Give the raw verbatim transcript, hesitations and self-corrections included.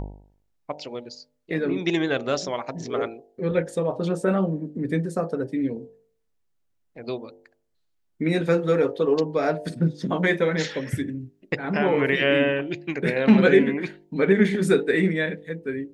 محدش موبايل لسه. ايه ده؟ مين بيلي ميلر ده اصلا ولا حد يسمع عنه؟ يقول لك سبعتاشر سنة و239 يوم. يا دوبك. مين اللي فاز بدوري ابطال اوروبا ألف وتسعمية وتمانية وخمسين؟ يا عم هو في ايه؟ ريال ريال امال ايه؟ مدريد. امال ايه مش مصدقين يعني الحتة دي؟